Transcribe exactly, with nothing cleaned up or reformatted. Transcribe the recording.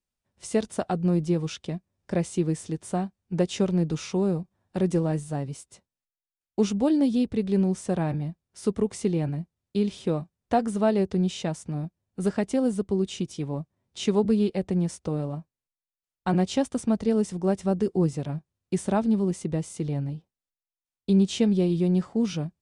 В сердце одной девушки, красивой с лица, да черной душою, родилась зависть. Уж больно ей приглянулся Рами, супруг Селены, Ильхё, так звали эту несчастную, захотелось заполучить его, чего бы ей это не стоило. Она часто смотрелась в гладь воды озера и сравнивала себя с Селеной. И ничем я ее не хуже,